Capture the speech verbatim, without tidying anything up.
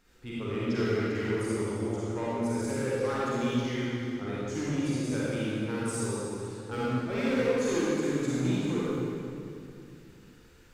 People in Germany deal with some of the water problems. They said they're trying to meet you. I think two meetings have been cancelled. Um, are you able to, to, to meet with them?